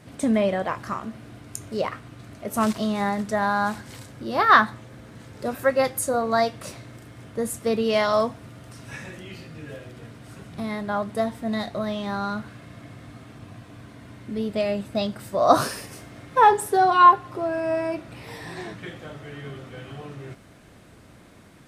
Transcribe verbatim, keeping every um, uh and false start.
tomato dot com. Yeah, it's on. And uh, yeah, don't forget to like this video. You should do that again. And I'll definitely uh, be very thankful. I'm so awkward.